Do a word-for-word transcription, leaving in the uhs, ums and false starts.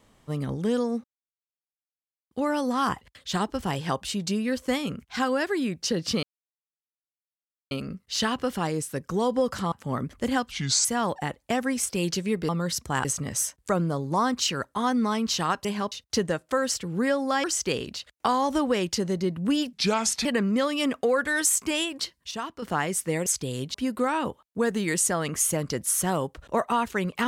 A little or a lot, Shopify helps you do your thing, however you cha-ching. Shopify is the global platform that helps you sell at every stage of your commerce business. From the launch your online shop to help to the first real life stage, all the way to the did we just hit a million orders stage? Shopify's there to stage you grow. Whether you're selling scented soap or offering